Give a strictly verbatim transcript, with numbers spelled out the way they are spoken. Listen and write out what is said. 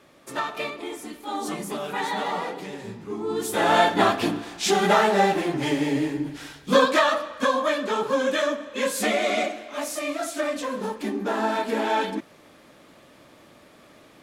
Knocking, is it foe, is it friend? Who's that knocking? Should I let him in? Look out the window, who do you see? I see a stranger looking back at me.